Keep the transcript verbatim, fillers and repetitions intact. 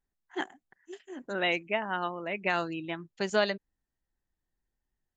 Legal, legal, William. Pois olha,